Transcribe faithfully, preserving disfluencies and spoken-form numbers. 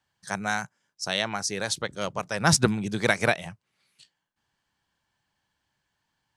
karena saya masih respect ke Partai Nasdem gitu kira-kira ya.